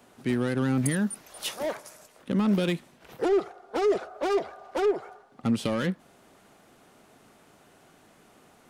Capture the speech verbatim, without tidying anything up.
Be right around here. Come on, buddy. I'm sorry.